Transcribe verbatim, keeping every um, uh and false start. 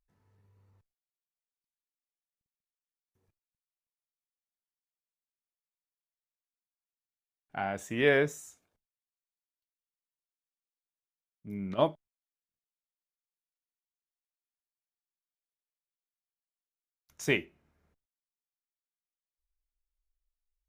Así es. No. Sí.